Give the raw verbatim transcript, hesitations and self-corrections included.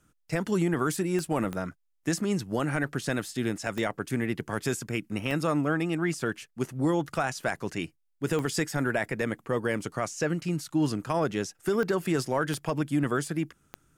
Temple University is one of them. This means one hundred percent of students have the opportunity to participate in hands-on learning and research with world-class faculty. With over six hundred academic programs across seventeen schools and colleges, Philadelphia's largest public university